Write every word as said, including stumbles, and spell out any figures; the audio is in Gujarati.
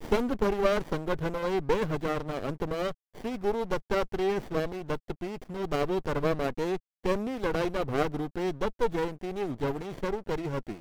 સંઘ પરિવાર સંગઠનોએ બે હજારના અંતમાં શ્રી ગુરુ દત્તાત્રેય સ્વામી દત્તપીઠનો દાવો કરવા માટે તેમની લડાઈના ભાગરૂપે દત્ત જયંતીની ઉજવણી શરૂ કરી હતી.